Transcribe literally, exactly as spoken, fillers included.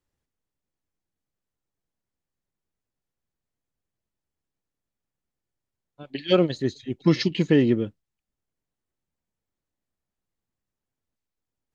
Ha, biliyorum S S C'yi. Kurşun tüfeği gibi.